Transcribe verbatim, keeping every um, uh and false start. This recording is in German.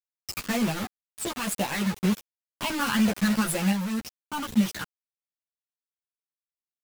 Trailer, so heißt er eigentlich, einmal ein bekannter Sänger wird, aber noch nicht